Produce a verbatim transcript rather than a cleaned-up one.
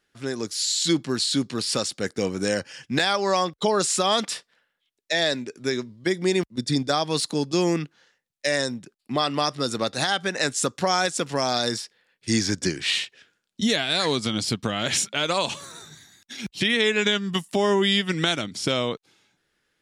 Definitely looks super, super suspect over there. Now we're on Coruscant, and the big meeting between Davos Goldun and Mon Mothma is about to happen, and surprise, surprise, he's a douche. Yeah, that wasn't a surprise at all. She hated him before we even met him, so